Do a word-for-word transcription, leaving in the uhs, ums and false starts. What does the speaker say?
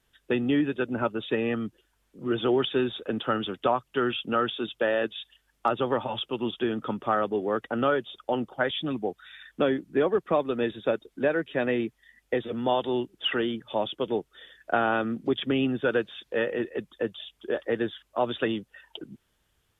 They knew they didn't have the same resources in terms of doctors, nurses, beds, as other hospitals doing comparable work. And now it's unquestionable. Now, the other problem is, is that Letterkenny is a Model three hospital, um, which means that it's it, it, it's it is obviously